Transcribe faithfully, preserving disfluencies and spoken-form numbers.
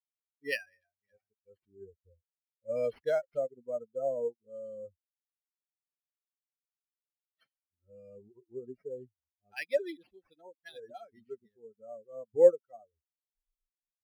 Yeah, yeah, yeah. That's the real thing. Uh, Scott talking about a dog. Uh, uh, what, what did he say? I guess he just wants to know what kind yeah, of dog he's looking for. A dog. Uh, border collie.